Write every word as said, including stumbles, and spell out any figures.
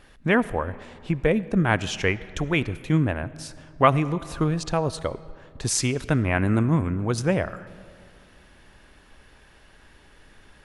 Therefore, he begged the magistrate to wait a few minutes while he looked through his telescope to see if the man in the moon was there.